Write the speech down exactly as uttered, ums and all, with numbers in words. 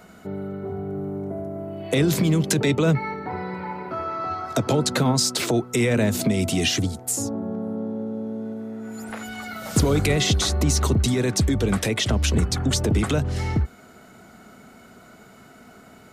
elf Minuten Bibel, ein Podcast von E R F Medien Schweiz. Zwei Gäste diskutieren über einen Textabschnitt aus der Bibel.